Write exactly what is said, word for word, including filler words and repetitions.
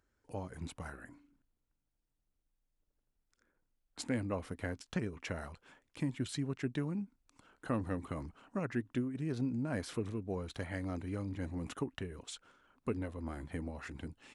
awe-inspiring. Stand off a cat's tail, child. Can't you see what you're doing? Come, come, come. Roderick Dhu, it isn't nice for little boys to hang on to young gentlemen's coattails. But never mind him, Washington.